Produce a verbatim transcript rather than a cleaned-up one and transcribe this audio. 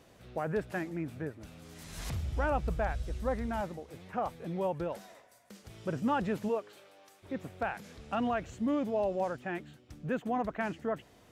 why this tank means business. Right off the bat, it's recognizable, it's tough and well built. But it's not just looks, it's a fact. Unlike smooth wall water tanks, this one-of-a-kind structure